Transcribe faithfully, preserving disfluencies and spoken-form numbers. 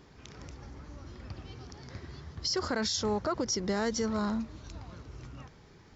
все хорошо, как у тебя дела?